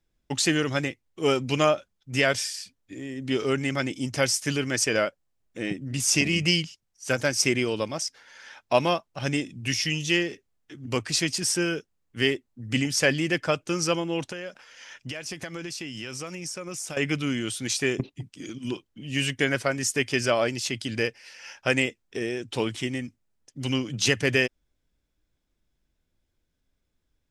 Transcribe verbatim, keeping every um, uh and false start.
Çok seviyorum hani e, buna diğer e, bir örneğim hani Interstellar mesela e, bir Hı hı. seri değil. Zaten seri olamaz. Ama hani düşünce, bakış açısı ve bilimselliği de kattığın zaman ortaya gerçekten böyle şey yazan insana saygı duyuyorsun. İşte e, Lu- Yüzüklerin Efendisi de keza aynı şekilde hani e, Tolkien'in bunu cephede